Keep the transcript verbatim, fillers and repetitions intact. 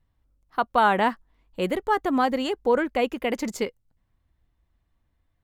அப்பாடா, எதிர்பார்த்த மாதிரியே பொருள் கைக்கு கிடைச்சிடுச்சு.